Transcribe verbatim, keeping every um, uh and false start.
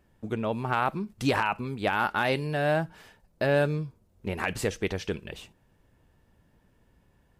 genommen haben, die haben ja ein, äh, ähm, nee, ein halbes Jahr später stimmt nicht.